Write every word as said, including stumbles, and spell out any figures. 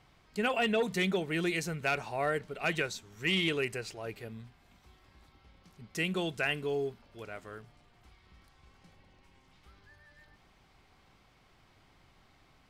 You know, I know Dingle really isn't that hard, but I just really dislike him. Dingle, dangle, whatever.